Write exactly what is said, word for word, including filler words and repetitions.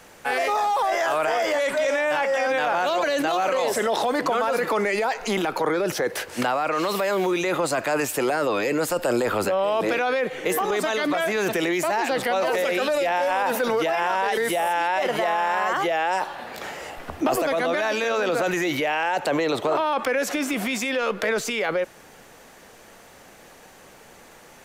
Ahora, ¿quién era? ¿Quién era? Nombres, Navarro. Se enojó mi comadre no, no, con ella y la corrió del set. Navarro, no nos vayamos muy lejos acá de este lado, ¿eh? No está tan lejos de aquí. No, pero a ver... Este güey va a los pasillos de Televisa. Vamos a cambiar, vamos a cambiar de ya, ya, ya, ya, ya. Vamos Hasta cuando vea el Leo de los Andes dice ya, también en los cuadros. No, pero es que es difícil, pero sí, a ver...